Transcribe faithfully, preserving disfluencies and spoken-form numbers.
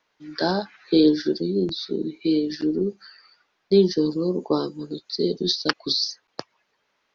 rugenda hejuru yinzu hejuru nijoro rwamanutse rusakuza